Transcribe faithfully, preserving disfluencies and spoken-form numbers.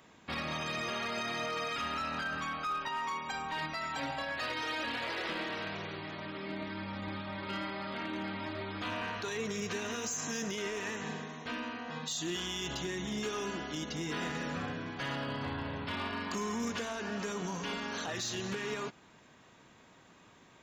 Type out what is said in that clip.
对你的思念是一天又一天，孤单的我还是没有